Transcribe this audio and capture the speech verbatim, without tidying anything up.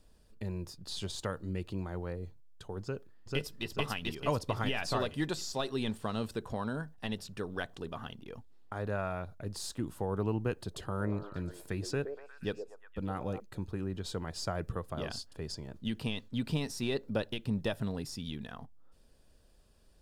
and just start making my way towards it. Is it's, it? it's behind it's, you. It's, oh, it's behind you. Yeah, so like you're just slightly in front of the corner, and it's directly behind you. I'd uh, I'd scoot forward a little bit to turn and face it. Yep. But not like completely, just so my side profile's yeah. facing it. You can't you can't see it, but it can definitely see you now.